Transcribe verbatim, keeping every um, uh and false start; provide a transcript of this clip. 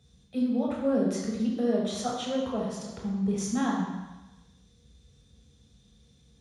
In what words could he urge such a request upon this man?